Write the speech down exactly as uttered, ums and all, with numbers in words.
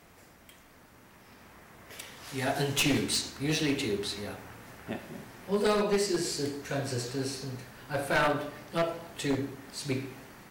Yeah, and tubes, usually tubes, yeah. yeah. Although this is uh, transistors, and I found, not to speak